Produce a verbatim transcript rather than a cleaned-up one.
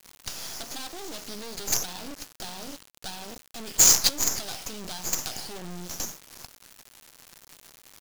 Apparently there are people who just buy, buy, buy, and it's just collecting dust at home.